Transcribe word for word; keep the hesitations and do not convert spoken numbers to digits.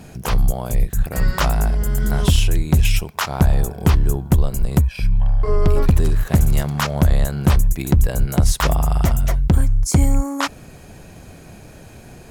до моїх ребер. На шиї шукаю улюблений і дихання моє не піде на спад.